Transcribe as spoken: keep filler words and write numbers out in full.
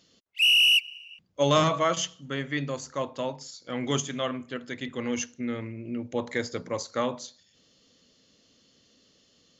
Olá Vasco, bem-vindo ao Scout Talks. É um gosto enorme ter-te aqui connosco no, no podcast da ProScout.